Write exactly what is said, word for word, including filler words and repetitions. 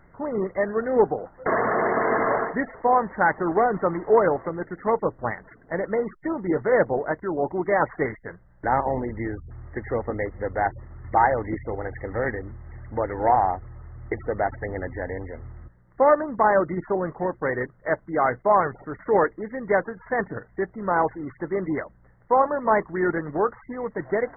clean, and renewable. This farm tractor runs on the oil from the Tetropa plant, and it may soon be available at your local gas station. Not only does Tetropa make the best biodiesel when it's converted, but raw, it's the best thing in a jet engine. Farming Biodiesel Incorporated, F B I Farms for short, is in Desert Center, fifty miles east of Indio. Farmer Mike Reardon works here with a dedicated